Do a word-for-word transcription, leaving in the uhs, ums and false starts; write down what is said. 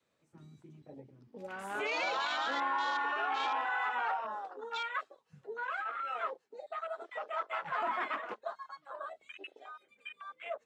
Isang sini talaga. Wow! Wow! Wow! Wow!